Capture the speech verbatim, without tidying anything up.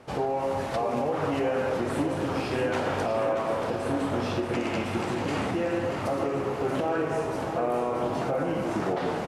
что многие присутствующие, присутствующие при институте как бы пытались сохранить его.